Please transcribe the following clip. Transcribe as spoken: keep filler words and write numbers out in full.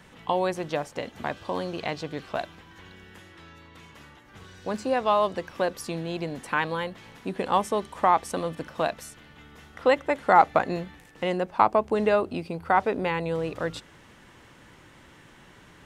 Always adjust it by pulling the edge of your clip. Once you have all of the clips you need in the timeline, you can also crop some of the clips. Click the crop button, and in the pop-up window you can crop it manually or